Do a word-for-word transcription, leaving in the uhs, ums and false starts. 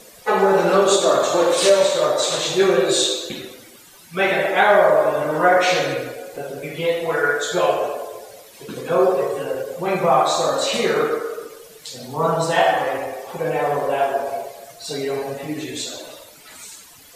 Where the nose starts, where the tail starts, what you do is make an arrow in the direction that you get where it's going. If the, nose, if the wing box starts here and runs that way, put an arrow that way so you don't confuse yourself.